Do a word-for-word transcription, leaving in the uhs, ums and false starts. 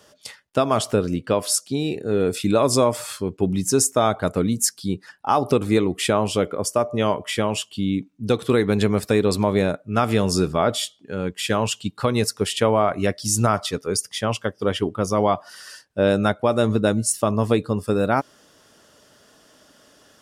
Tomasz Terlikowski, filozof, publicysta katolicki, autor wielu książek. Ostatnio książki, do której będziemy w tej rozmowie nawiązywać, książki Koniec Kościoła, jaki znacie. To jest książka, która się ukazała nakładem wydawnictwa Nowej Konfederacji.